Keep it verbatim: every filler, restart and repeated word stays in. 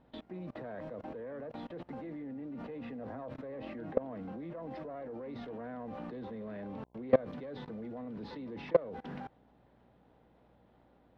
speed tack up there. That's just to give you an indication of how fast you're going. We don't try to race around Disneyland. We have guests and we want them to see the show.